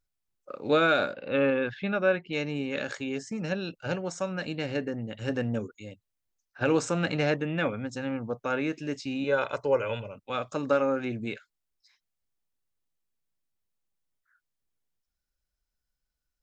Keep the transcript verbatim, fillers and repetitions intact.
وفي نظرك يعني يا أخي ياسين، هل هل وصلنا إلى هذا الن هذا النوع يعني، هل وصلنا إلى هذا النوع مثلًا من البطاريات التي هي أطول عمرًا وأقل ضررًا للبيئة؟